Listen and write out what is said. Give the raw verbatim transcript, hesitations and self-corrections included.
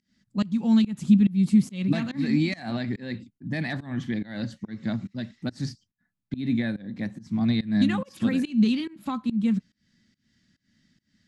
Like you only get to keep it if you two stay together. Like, yeah, like like then everyone would just be like, all right, let's break up. Like let's just be together, get this money, and then you know what's crazy? It. They didn't fucking give